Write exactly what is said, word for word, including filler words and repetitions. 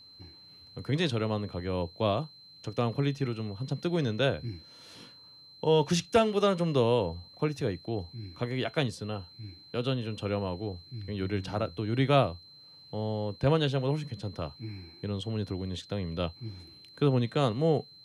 음. 굉장히 저렴한 가격과 적당한 퀄리티로 좀 한참 뜨고 있는데 음. 어, 그 식당보다는 좀 더 퀄리티가 있고 음. 가격이 약간 있으나 음. 여전히 좀 저렴하고 음. 요리를 잘 또 요리가 어, 대만 야시장보다 훨씬 괜찮다 음. 이런 소문이 돌고 있는 식당입니다. 음. 그러다 보니까 뭐